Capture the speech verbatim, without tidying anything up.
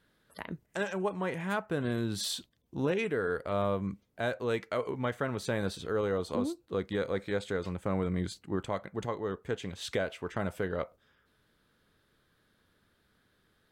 time. And what might happen is later, um, at, like uh, my friend was saying this earlier. I was, mm-hmm. I was like, yeah, like yesterday, I was on the phone with him. He was, we were talking, we're talking, we were pitching a sketch. We're trying to figure out